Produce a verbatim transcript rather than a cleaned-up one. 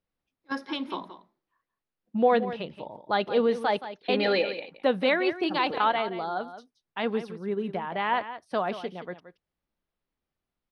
It was painful. More than painful. Like, it was like humiliating. The very thing I thought I loved, I was really bad at, so I should never